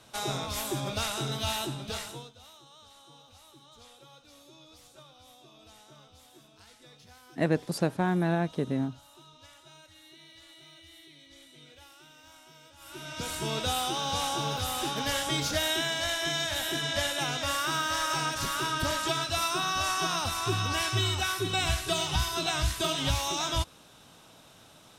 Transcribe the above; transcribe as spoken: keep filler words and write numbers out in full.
Evet, bu sefer merak ediyor.